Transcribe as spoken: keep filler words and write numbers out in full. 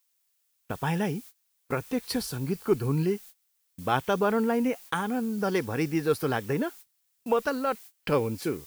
तपाईलाई प्रत्यक्ष सङ्गीतको धुनले वातावरणलाई नै आनन्दले भरिदिए जस्तो लाग्दैन? म त लट्ठ हुन्छु।